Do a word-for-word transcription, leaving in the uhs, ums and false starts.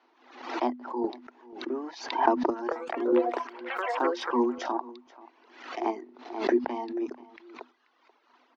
At home, Ruth helped us with household chores and prepare meals.